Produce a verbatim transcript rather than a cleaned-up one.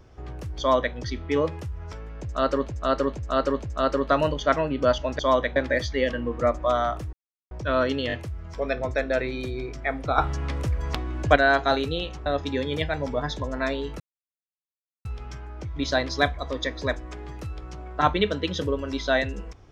soal teknik sipil, uh, terut, uh, terut, uh, terut, uh, terutama untuk sekarang lagi bahas konten soal teknik T S D ya, dan beberapa uh, ini ya konten-konten dari M K. Pada kali ini uh, videonya ini akan membahas mengenai desain slab atau cek slab. Tahap ini penting sebelum mendesain